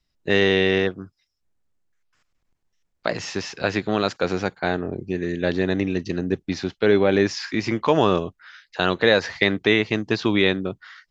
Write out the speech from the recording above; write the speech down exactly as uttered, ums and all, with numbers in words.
Eh, pues es así como las casas acá, ¿no? Que le- la llenan y la llenan de pisos, pero igual es, es incómodo. O sea, no creas, gente, gente subiendo.